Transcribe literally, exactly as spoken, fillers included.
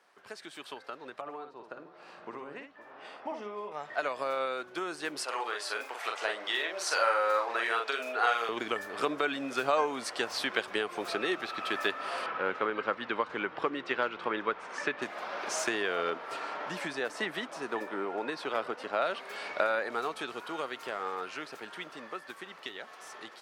Presque sur son stand, on n'est pas loin de son stand. Bonjour Eric. Bonjour. Alors, euh, deuxième salon de Essen pour Flatline Games. Euh, on a eu un, un Rumble in the House qui a super bien fonctionné, puisque tu étais euh, quand même ravi de voir que le premier tirage de trois mille boîtes s'est euh, diffusé assez vite. Et donc, euh, on est sur un retirage. Euh, et maintenant, tu es de retour avec un jeu qui s'appelle Twin Tin Boss de Philippe Kayat. Et qui